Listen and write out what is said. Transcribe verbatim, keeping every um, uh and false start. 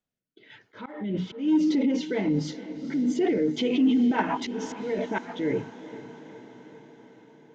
Cartman flees to his friends, who consider taking him back to the cigarette factory.